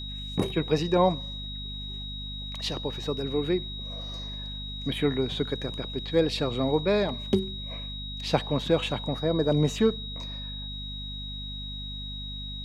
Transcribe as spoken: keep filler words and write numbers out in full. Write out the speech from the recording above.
Monsieur le Président, cher professeur Delvolvé, Monsieur le secrétaire perpétuel, cher Jean Robert, chers consoeurs, chers confrères, mesdames, messieurs,